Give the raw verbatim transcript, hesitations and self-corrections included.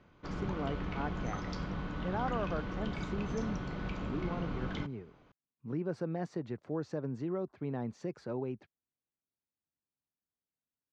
Racing Life podcast. In honor of our tenth season, we want to hear from you. Leave us a message at four seven zero, three nine six, zero eight three.